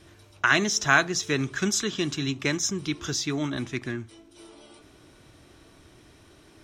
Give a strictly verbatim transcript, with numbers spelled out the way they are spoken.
Eines Tages werden künstliche Intelligenzen Depressionen entwickeln.